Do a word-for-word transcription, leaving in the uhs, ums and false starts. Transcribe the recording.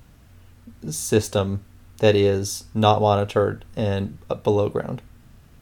system that is not monitored and below ground.